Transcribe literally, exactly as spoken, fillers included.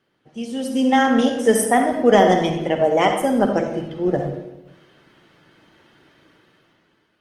Els matisos dinàmics estan acuradament treballats en la partitura.